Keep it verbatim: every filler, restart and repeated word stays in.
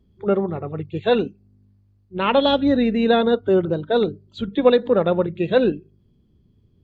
விழிப்புணர்வு நடவடிக்கைகள், நாடளாவிய ரீதியிலான தேடுதல்கள், சுற்றி வளைப்பு நடவடிக்கைகள்,